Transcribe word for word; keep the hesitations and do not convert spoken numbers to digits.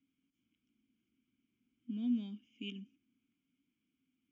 момо фильм